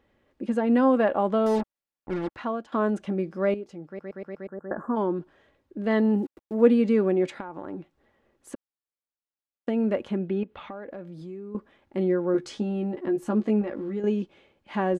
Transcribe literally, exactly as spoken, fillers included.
Because I know that although, you know, Pelotons can be great and great, great, great, great, great, great, great at home, then what do you do when you're traveling? So something that can be part of you and your routine and something that really has